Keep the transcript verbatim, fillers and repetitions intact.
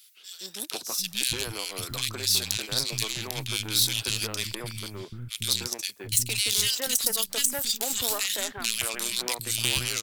Mmh. pour participer à leur, heu, leur collecte nationale dans un élan un peu de de solidarité entre nos nos deux entités. Qu'est-ce que les jeunes présents sur place vont pouvoir faire? Alors ils vont pouvoir découvrir